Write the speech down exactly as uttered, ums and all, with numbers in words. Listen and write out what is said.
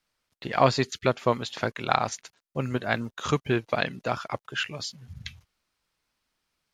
Die Aussichtsplattform ist verglast und mit einem Krüppelwalmdach abgeschlossen.